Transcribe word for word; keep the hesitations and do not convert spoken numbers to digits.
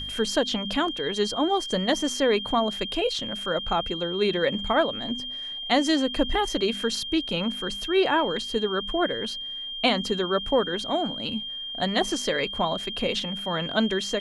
for such encounters is almost a necessary qualification for a popular leader in Parliament, as is a capacity for speaking for three hours to the reporters, and to the reporters only, a necessary qualification for an undersecretary